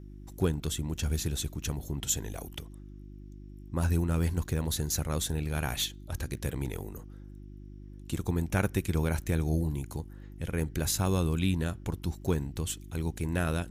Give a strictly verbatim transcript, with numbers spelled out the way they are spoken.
cuentos y muchas veces los escuchamos juntos en el auto. Más de una vez nos quedamos encerrados en el garage hasta que termine uno. Quiero comentarte que lograste algo único. He reemplazado a Dolina por tus cuentos, algo que nada